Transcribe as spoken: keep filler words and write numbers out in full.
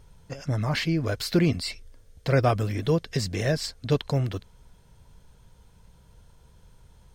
на нашій веб-сторінці дабл ю дабл ю дабл ю крапка ес бі ес крапка ком.